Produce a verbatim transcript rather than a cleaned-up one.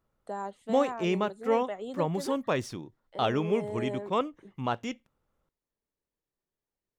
মই এইমাত্ৰ প্ৰমোশ্যন পাইছোঁ আৰু মোৰ ভৰি দুখন মাটিত